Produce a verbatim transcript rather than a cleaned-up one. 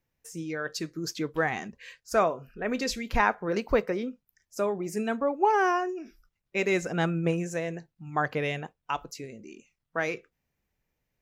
year to boost your brand. So let me just recap really quickly. So reason number one, it is an amazing marketing opportunity, right?